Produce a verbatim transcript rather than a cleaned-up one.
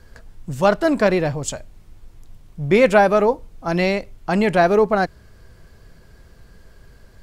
વર્તન કરી રહ્યો છે। બે ડ્રાઈવરો અને અન્ય ડ્રાઈવરો પણ